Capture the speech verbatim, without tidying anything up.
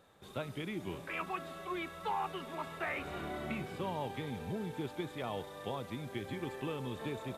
Está em perigo. Eu vou destruir todos vocês! E só alguém muito especial pode impedir os planos desse